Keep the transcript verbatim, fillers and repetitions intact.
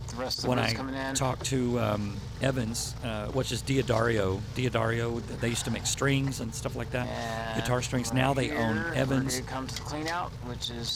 the rest of the when I coming in. talked to um, Evans, uh, which is Diodario. Diodario, they used to make strings and stuff like that, and guitar strings. Right now they here, own Evans. Here comes the clean out, which is